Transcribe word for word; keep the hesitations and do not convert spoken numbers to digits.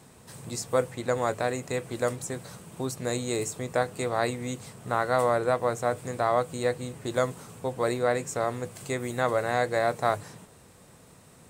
जिस पर फिल्म आधारित है, फिल्म से खुश नहीं है। स्मिता के भाई वी नागा वरदा प्रसाद ने दावा किया कि फिल्म को पारिवारिक सहमति के बिना बनाया गया था।